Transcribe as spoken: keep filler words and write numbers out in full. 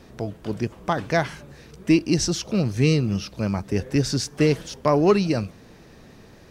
para poder pagar, ter esses convênios com a Emater, ter esses técnicos para orientar